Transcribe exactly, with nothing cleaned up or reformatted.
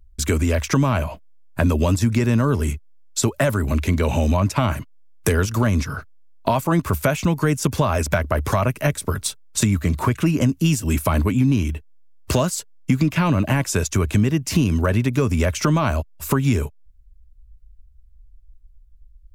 go the extra mile, and the ones who get in early so everyone can go home on time. There's Grainger, offering professional-grade supplies backed by product experts so you can quickly and easily find what you need. Plus, you can count on access to a committed team ready to go the extra mile for you.